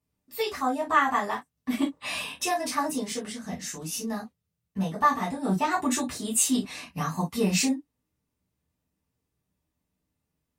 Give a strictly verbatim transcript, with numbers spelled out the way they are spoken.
最讨厌爸爸了。这样的场景是不是很熟悉呢？每个爸爸都有压不住脾气，然后变身。